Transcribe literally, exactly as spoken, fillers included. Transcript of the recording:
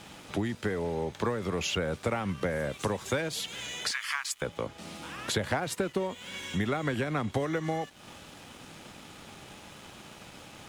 που είπε ο πρόεδρος Τραμπ προχθές, ξεχάστε το. Ξεχάστε το, μιλάμε για έναν πόλεμο